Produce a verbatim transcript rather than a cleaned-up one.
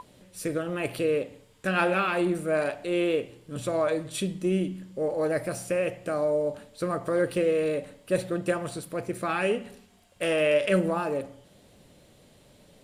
secondo me che tra live e non so il C D o, o la cassetta o insomma quello che, che ascoltiamo su Spotify è, è uguale.